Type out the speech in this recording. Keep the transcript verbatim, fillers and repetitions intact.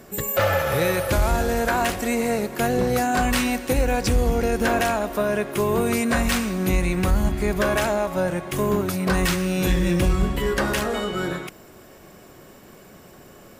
हे काल रात्रि है कल्याणी, तेरा जोड़ धरा पर कोई नहीं, मेरी माँ के बराबर कोई नहीं।